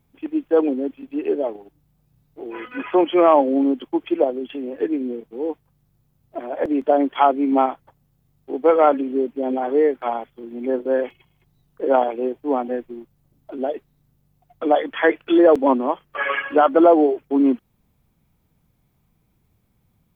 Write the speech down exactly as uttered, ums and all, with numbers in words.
ဖြစ်ဖြစ်ကျမှုနဲ့ဖြစ်ဖြစ်အဲ့ဒါကိုဟိုဒီဆုံးရှုံးအောင်ဝင်တစ်ခုဖြစ်လာလို့ရှိရင်အဲ့ဒီမျိုးကိုအဲအဲ့ဒီတိုင်းထားပြီးမှဟိုဘက်ကလူတွေပြန်လာတဲ့အခါဆိုရင်လည်းပဲအဲ့ဒါလေးသူ့ဟာလည်းသူအလိုက်အလိုက်ထိုက်လျောက်ပေါ့နော်ဒါတလောက်ကိုဘုံ